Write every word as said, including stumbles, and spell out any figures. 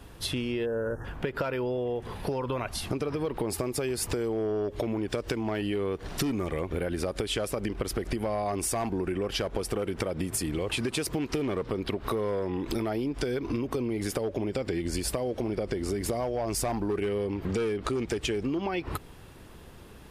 pe care o coordonați. Într-adevăr, Constanța este o comunitate mai tânără realizată și asta din perspectiva ansamblurilor și a păstrării tradițiilor. Și de ce spun tânără? Pentru că înainte, nu că nu exista o comunitate, exista o comunitate, existau ansambluri de cântece, numai